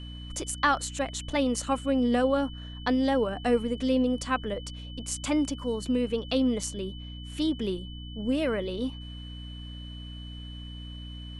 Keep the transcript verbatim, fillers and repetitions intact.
Its outstretched planes hovering lower and lower over the gleaming tablet, its tentacles moving aimlessly, feebly, wearily.